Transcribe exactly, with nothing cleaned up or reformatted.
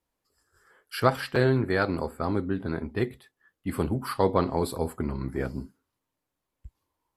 Schwachstellen werden auf Wärmebildern entdeckt, die von Hubschraubern aus aufgenommen werden.